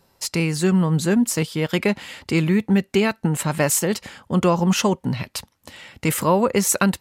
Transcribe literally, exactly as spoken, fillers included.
Die siebenundsiebzigjährige, die Lüd mit Derten verwesselt und darum schoten het. Die Frau ist an